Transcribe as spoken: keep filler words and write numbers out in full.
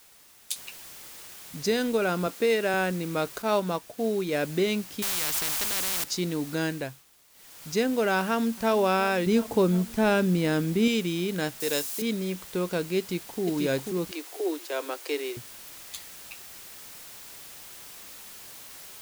Jengo la Mapera ni makao makuu ya benki ya Centenary nchini Uganda. Jengo la Ham Tower liko mita mia mbili na thelathini kutoka geti kuu ya chuo kikuu cha Makerere.